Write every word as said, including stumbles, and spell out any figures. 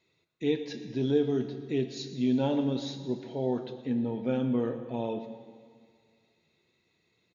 It delivered its unanimous report in November of